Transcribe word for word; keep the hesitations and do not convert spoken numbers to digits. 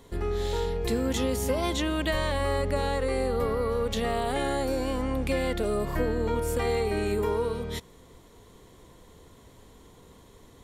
तुझसे जुदा अगर हो जाएंगे तो खुद से